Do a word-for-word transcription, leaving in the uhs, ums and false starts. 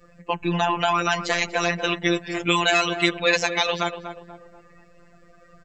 porque una, una avalancha hecha la gente lo que logra lo que puede sacarlo, saco.